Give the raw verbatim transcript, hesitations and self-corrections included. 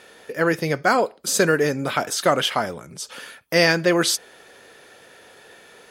everything about centered in the Scottish Highlands. And they were